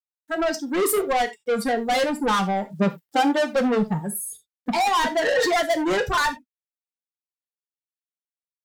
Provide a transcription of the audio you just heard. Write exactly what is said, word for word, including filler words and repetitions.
Her most recent work is her latest novel, The Thunder Beneath Us. And she has a new podcast.